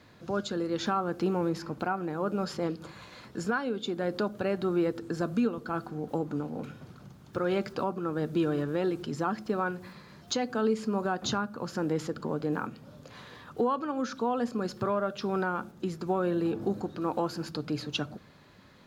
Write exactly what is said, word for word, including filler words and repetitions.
počeli rješavati imovinsko-pravne odnose, znajući da je to preduvjet za bilo kakvu obnovu. Projekt obnove bio je velik i zahtjevan, čekali smo ga čak osamdeset godina. U obnovu škole smo iz proračuna izdvojili ukupno osamsto tisuća kuna.